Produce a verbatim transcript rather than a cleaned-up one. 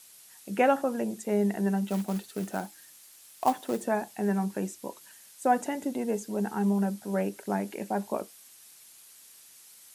I get off of LinkedIn and then I jump onto Twitter, off Twitter and then on Facebook. So I tend to do this when I'm on a break, like if I've got